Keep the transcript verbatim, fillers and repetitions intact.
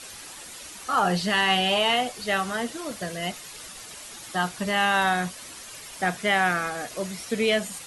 Ó, já é, já é uma ajuda, né? Dá pra, dá pra obstruir as